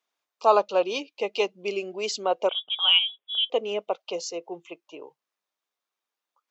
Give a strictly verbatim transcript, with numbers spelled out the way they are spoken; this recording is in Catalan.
Cal aclarir que aquest bilingüisme territorial no tenia per què ser conflictiu.